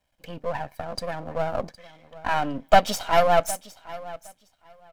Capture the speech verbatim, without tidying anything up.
people have felt around the world. Um, that just highlights